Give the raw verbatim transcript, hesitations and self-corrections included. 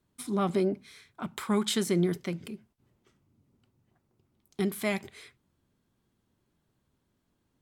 loving approaches in your thinking. In fact,